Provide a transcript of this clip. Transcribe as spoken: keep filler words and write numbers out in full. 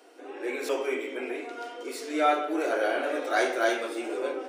लेकिन सौ पेटी मिल रही, इसलिए आज पूरे हरियाणा में त्राही त्राही मची हुई है।